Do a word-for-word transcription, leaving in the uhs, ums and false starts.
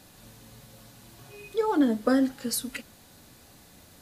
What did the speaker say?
የሆነ ባል ከሱቅ